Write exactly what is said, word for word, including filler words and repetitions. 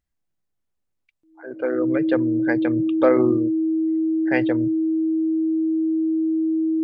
hai mươi tư mấy trăm, hai trăm tư, hai trăm